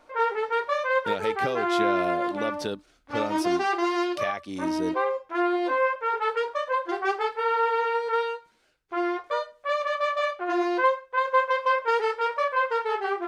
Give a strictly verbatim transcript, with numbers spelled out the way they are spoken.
You know, hey, coach, uh, love to put on some khakis and